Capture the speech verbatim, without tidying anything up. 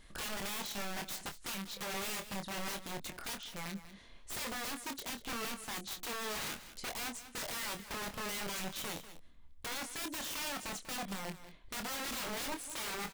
combination in which the French and Americans were making to crush him, sent message after message to New York to ask for aid from the commander-in-chief. They received assurances from him that they would at once sail